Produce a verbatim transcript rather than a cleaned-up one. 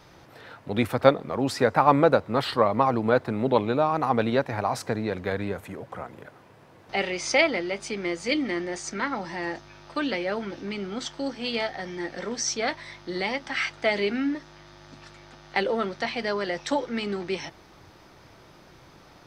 مضيفة أن روسيا تعمدت نشر معلومات مضللة عن عملياتها العسكرية الجارية في أوكرانيا. الرسالة التي ما زلنا نسمعها كل يوم من موسكو هي أن روسيا لا تحترم الأمم المتحدة ولا تؤمن بها.